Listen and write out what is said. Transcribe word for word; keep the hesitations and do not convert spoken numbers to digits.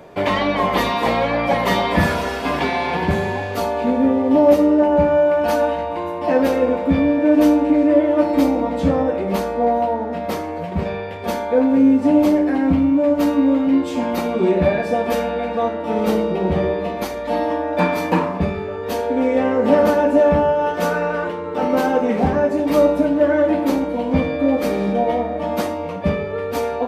길을 몰라 애매로 그려둔 길을 막고 멈춰있고 열리지 않는 문 주위에서 빙빙 걷고 미안하다 한마디 하지 못한 나를 꾹꾹 묶고